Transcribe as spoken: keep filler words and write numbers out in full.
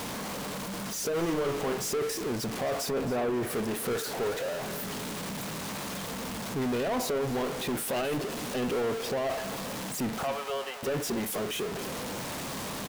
seventy-one point six is approximate value for the first quartile. We may also want to find and or plot the probability density function.